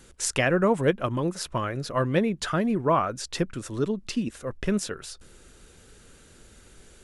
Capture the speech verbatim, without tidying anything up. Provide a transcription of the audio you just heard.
Scattered over it among the spines are many tiny rods tipped with little teeth or pincers.